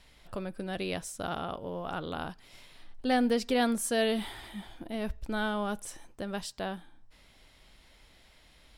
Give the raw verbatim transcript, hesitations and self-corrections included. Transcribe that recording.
kommer kunna resa och alla länders gränser är öppna och att den värsta